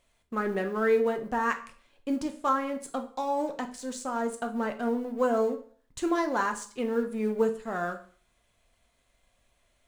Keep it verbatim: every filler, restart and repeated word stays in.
My memory went back, in defiance of all exercise of my own will, to my last interview with her.